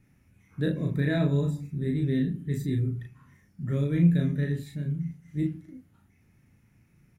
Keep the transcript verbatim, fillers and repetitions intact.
The opera was very well received, drawing comparisons with